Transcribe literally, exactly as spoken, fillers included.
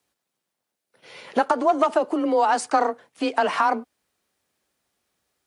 لقد وظف كل معسكر في الحرب